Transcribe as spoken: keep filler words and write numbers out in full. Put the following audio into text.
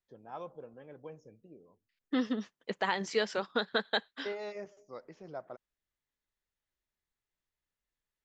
emocionado, pero no en el buen sentido. Estás ansioso. Eso, esa es la palabra.